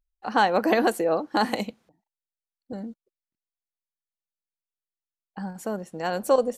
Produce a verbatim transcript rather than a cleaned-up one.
はい、わかりますよ。はい。うん。あ、そうですね。あの、そうで